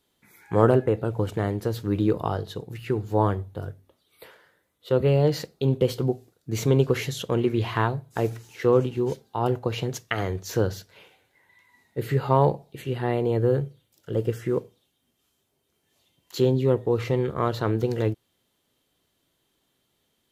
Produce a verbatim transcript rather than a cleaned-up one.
model paper question answers video also if you want that. So okay guys, in textbook this many questions only we have. I showed you all questions answers. If you have if you have any other, like if you change your portion or something like